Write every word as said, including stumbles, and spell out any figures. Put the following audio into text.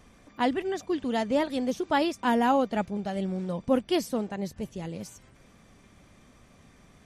al ver una escultura de alguien de su país a la otra punta del mundo. ¿Por qué son tan especiales?